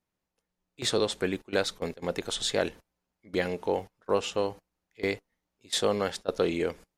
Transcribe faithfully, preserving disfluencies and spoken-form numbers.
Hizo dos películas con temática social: Bianco Rosso e I sono stato io.